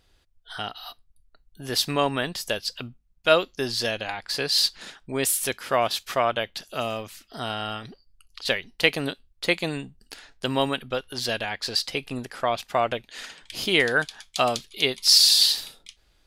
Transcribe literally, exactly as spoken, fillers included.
uh, this moment that's about the z-axis with the cross product of, uh, sorry, taking the, taking the moment about the z-axis, taking the cross product here of its